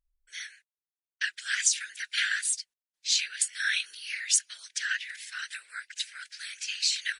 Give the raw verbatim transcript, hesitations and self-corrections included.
Then, a blast from the past. She was nine years old. Her father worked for a plantation